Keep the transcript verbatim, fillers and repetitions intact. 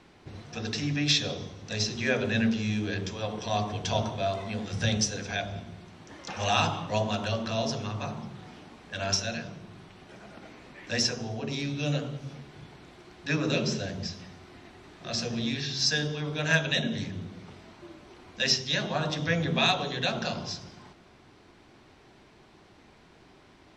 For the T V show, they said, you have an interview at twelve o'clock, we'll talk about, you know, the things that have happened. Well, I brought my duck calls and my Bible, and I sat down. They said, well, what are you going to do with those things? I said, well, you said we were going to have an interview. They said, yeah, why did you bring your Bible and your duck calls?